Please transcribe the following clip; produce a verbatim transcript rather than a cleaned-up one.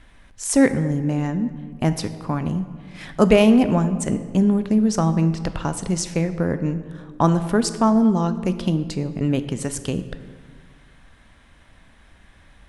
"Certainly, ma'am," answered Corney, obeying at once and inwardly resolving to deposit his fair burden on the first fallen log they came to and make his escape.